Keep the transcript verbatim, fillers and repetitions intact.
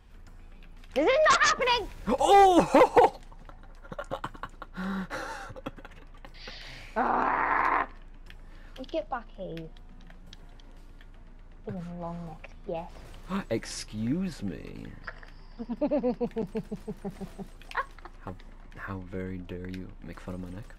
This is not happening! Oh! Ah! Get back here. Even long necked yet. Excuse me. how how very dare you make fun of my neck?